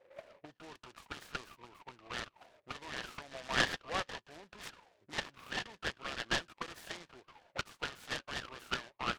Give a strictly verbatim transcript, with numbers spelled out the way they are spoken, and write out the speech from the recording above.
O Porto despachou-se no segundo lugar. Os dois somam mais quatro pontos e reduziram temporariamente para cinco, o que se parece em relação às